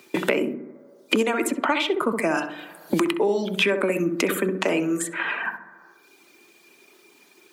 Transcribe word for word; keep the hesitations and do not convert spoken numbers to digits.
be. You know, it's a pressure cooker with all juggling different things.